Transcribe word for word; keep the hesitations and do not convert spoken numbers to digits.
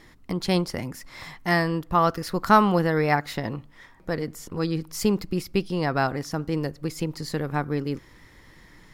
and change things. And politics will come with a reaction. But it's what you seem to be speaking about is something that we seem to sort of have really